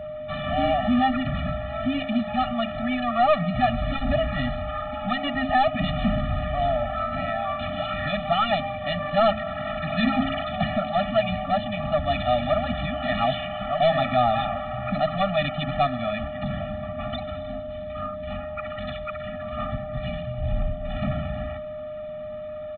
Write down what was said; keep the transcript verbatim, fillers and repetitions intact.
He hasn't, he, he's gotten like three in a row. He's gotten so good at this. When did this happen? Oh, man. Goodbye. And duck. Zoo looks like he's questioning himself, like, oh, what do I do now? Oh my gosh. That's one way to keep a combo going.